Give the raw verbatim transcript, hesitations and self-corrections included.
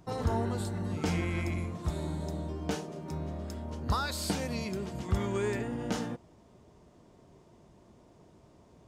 My city of ruin.